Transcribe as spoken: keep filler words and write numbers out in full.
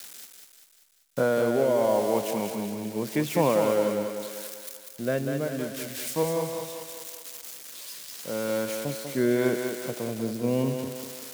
Euh, wow, wow, tu m'en poses une grosse question. Euh, L'animal le plus fort, euh, je pense que... Attends deux secondes.